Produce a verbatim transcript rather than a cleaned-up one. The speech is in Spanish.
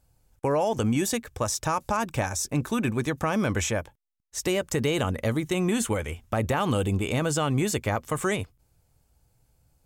For all the music plus top podcasts included with your Prime membership. Stay up to date on everything newsworthy by downloading the Amazon Music app for free